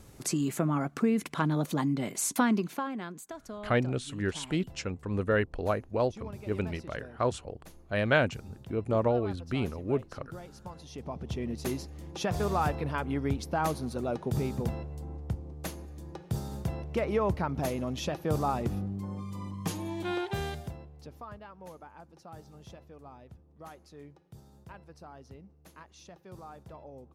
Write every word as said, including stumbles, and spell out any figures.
To you from our approved panel of lenders. finding finance dot org. Kindness of your speech and from the very polite welcome given me by your household, I imagine that you have not always been a woodcutter. Great sponsorship opportunities. Sheffield Live can help you reach thousands of local people. Get your campaign on Sheffield Live. To find out more about advertising on Sheffield Live, write to advertising at sheffield live dot org.